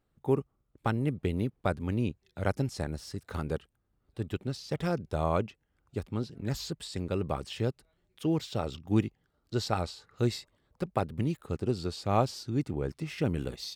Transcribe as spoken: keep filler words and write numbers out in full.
کوٚر پننہِ بیٚنہِ پدمِنی رتن سینس سۭتۍ کھاندر تہٕ دٮُ۪تنس سٮ۪ٹھاہ داج یَتھ منز نٮ۪صٕف سِنگل بادشٲہِیت، ژور ساس گُرۍ، زٕ ساس ہَسۍ تہٕ پدمِنی خٲطرٕ زٕ ساس سۭتۍ وٲلۍ تہِ شٲمِل ٲسۍ۔